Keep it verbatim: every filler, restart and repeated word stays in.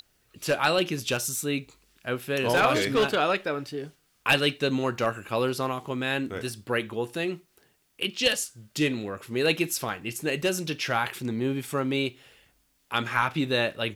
to I like his Justice League outfit. Oh, that okay. was cool too. I like that one too. I like the more darker colors on Aquaman. Right. This bright gold thing, it just didn't work for me. Like, it's fine. It's it doesn't detract from the movie for me. I'm happy that like